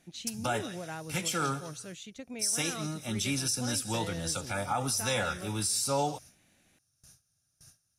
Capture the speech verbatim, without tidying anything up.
She knew but what I was picture looking for, so she took me around Satan and Jesus in this wilderness, okay? I was there. It was so